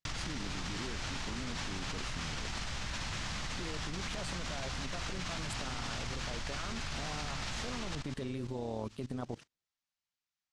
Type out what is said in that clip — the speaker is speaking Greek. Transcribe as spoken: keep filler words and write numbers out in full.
Σύμβουλοι κυρίαρχοι τομέα του υπερθυμίου. Και επειδή πιάσαμε τα εθνικά πριν πάμε στα ευρωπαϊκά, α, θέλω να μου πείτε λίγο και την άποψη